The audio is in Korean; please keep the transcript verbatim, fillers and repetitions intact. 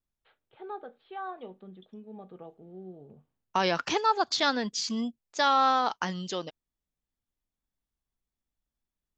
캐나다 치안이 어떤지 궁금하더라고. 아, 야, 캐나다 치아는 진짜 안전해.